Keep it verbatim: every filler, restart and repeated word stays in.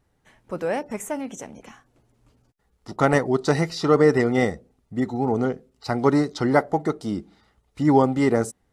보도에 백상일 기자입니다. 북한의 오차 핵실험에 대응해 미국은 오늘 장거리 전략 폭격기 비 원 비라는